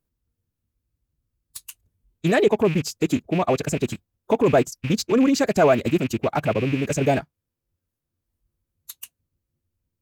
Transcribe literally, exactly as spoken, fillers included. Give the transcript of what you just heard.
Ina ne Cockroach Beach take kuma a wace ƙasar take? Cockroach Beach wani wurin shakatawa ne a gefen teku a Accra, babban birnin ƙasar Ghana.